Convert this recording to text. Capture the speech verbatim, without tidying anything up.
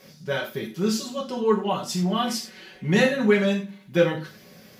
that faith. This is what the Lord wants. He wants men and women that are